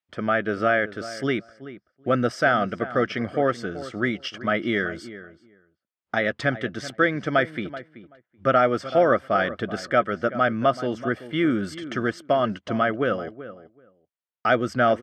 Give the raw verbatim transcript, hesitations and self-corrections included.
to my desire to sleep when the sound of approaching horses reached my ears. I attempted to spring to my feet, but I was horrified to discover that my muscles refused to respond to my will. I was now